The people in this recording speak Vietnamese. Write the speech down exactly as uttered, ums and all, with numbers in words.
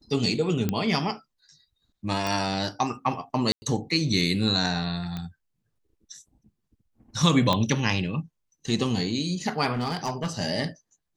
tôi nghĩ đối với người mới như ông á, mà ông ông ông lại thuộc cái diện là hơi bị bận trong ngày nữa, thì tôi nghĩ khách quan mà nói ông có thể